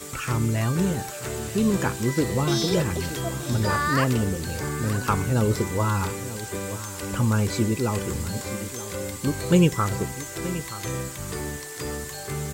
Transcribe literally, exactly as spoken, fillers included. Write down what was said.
ทำแล้วเนี่ยที่มันกลับรู้สึกว่าทุกอย่างเนี่ยมันรัดแน่นไปหมดเลยมันทำให้เรารู้สึกว่าทำไมชีวิตเราถึงไม่มีความสุขไม่มีความสุข